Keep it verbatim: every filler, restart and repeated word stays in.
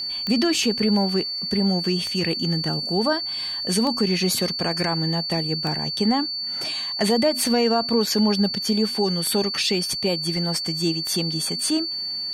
Ведущая прямого, прямого эфира Инна Долгова, звукорежиссер программы Наталья Баракина. Задать свои вопросы можно по телефону сорок шесть пять девяносто девять семьдесят семь